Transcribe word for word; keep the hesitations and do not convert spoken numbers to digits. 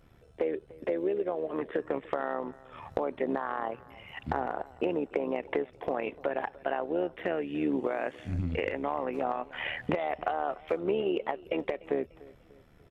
they they really don't want me to confirm or deny uh, anything at this point. But I, but I will tell you, Russ, mm-hmm. and all of y'all, that uh, for me, I think that the